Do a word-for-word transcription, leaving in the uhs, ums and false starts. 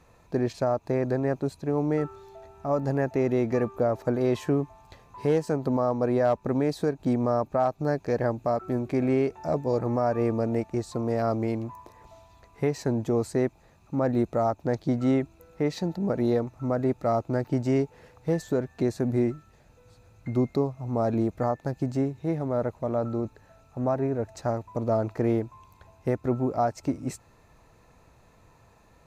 तिरसा ते धन्य तु स्त्रियों में और धन्य तेरे गर्भ का फल यीशु। हे संत माँ मरिया परमेश्वर की माँ, प्रार्थना कर हम पापियों के लिए अब और हमारे मरने के समय आमीन। हे संत जोसेफ हमारे लिए प्रार्थना कीजिए। हे संत मरियम हमारे लिए प्रार्थना कीजिए। हे स्वर्ग के सभी दूतों हमारे लिए प्रार्थना कीजिए। हे हमारा रखवाला दूत हमारी रक्षा प्रदान करे। हे प्रभु आज की इस